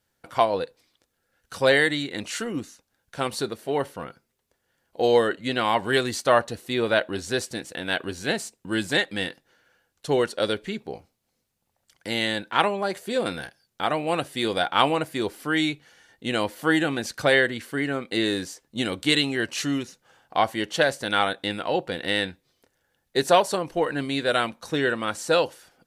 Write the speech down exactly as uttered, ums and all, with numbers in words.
I call it, clarity and truth comes to the forefront. Or, you know, I'll really start to feel that resistance and that resist, resentment towards other people. And I don't like feeling that. I don't want to feel that. I want to feel free. You know, freedom is clarity. Freedom is, you know, getting your truth off your chest and out in the open. And it's also important to me that I'm clear to myself